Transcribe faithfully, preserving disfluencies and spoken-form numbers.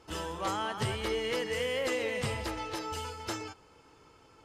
જોવા જઈએ રે